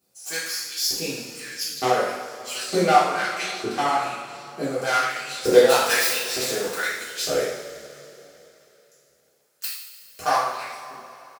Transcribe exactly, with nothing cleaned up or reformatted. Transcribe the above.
sixteen is retired. Certainly not without the time and the values. They're not taking it. Right.